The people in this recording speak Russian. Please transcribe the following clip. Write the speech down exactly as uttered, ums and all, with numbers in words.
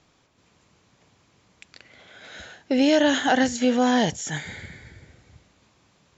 вера развивается